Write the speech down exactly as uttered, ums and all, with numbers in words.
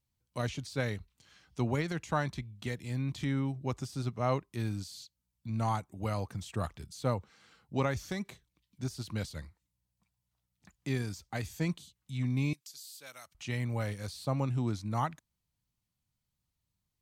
I should say, the way they're trying to get into what this is about is not well constructed. So what I think this is missing is I think you need to set up Janeway as someone who is not